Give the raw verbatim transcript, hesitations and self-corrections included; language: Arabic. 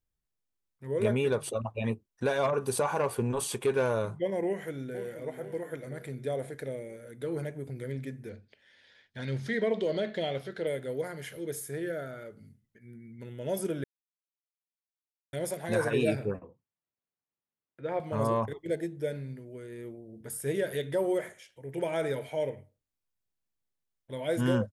أنا بقول لك جميلة بصراحة، يعني تلاقي أرض صحراء في النص كده. انا اروح ال... اروح احب اروح الاماكن دي على فكره. الجو هناك بيكون جميل جدا. يعني وفي برضو اماكن على فكره جوها مش قوي، بس هي من المناظر اللي، يعني مثلا حاجه ده زي حقيقي دهب. فعلا. دهب مناظرها اه. جميله جدا و... و- بس هي هي الجو وحش، رطوبه عاليه وحر. لو عايز جو